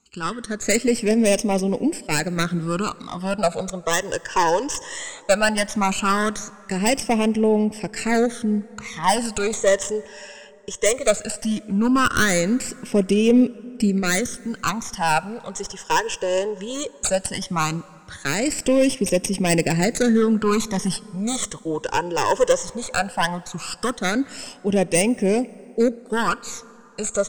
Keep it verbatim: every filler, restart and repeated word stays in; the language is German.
Ich glaube tatsächlich, wenn wir jetzt mal so eine Umfrage machen würde, würden auf unseren beiden Accounts, wenn man jetzt mal schaut, Gehaltsverhandlungen, Verkaufen, Preise durchsetzen, ich denke, das ist die Nummer eins, vor dem die meisten Angst haben und sich die Frage stellen, wie setze ich meinen Preis durch, wie setze ich meine Gehaltserhöhung durch, dass ich nicht rot anlaufe, dass ich nicht anfange zu stottern oder denke, oh Gott, ist das